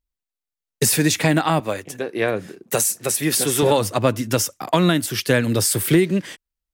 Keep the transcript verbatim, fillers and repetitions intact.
ist für dich keine Arbeit. Da, ja, das, das wirfst das du so schon raus. Aber die, das online zu stellen, um das zu pflegen,